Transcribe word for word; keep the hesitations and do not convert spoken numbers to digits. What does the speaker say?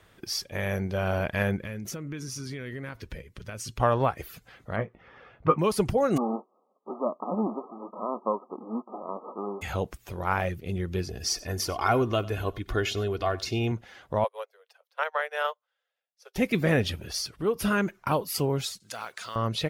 And uh, and and some businesses, you know, you're gonna have to pay, but that's just part of life, right? But most importantly, is that I think this is the time, folks, that you can actually help thrive in your business. And so I would love to help you personally with our team. We're all going through a tough time right now, so take advantage of us. real time outsource dot com. Check